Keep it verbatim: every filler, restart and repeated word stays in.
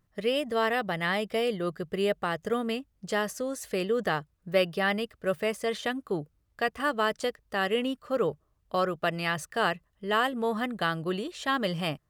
रे द्वारा बनाए गए लोकप्रिय पात्रों में जासूस फेलुदा, वैज्ञानिक प्रोफेसर शंकु, कथावाचक तारिणी खुरो और उपन्यासकार लालमोहन गांगुली शामिल हैं।